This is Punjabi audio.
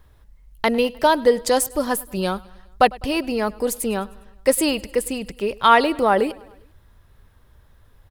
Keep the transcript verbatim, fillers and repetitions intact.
ਅਨੇਕਾਂ ਦਿਲਚਸਪ ਹਸਤੀਆਂ ਪੱਠੇ ਦੀਆਂ ਕੁਰਸੀਆਂ ਘਸੀਟ-ਘਸੀਟ ਕੇ ਆਲੇ-ਦੁਆਲੇ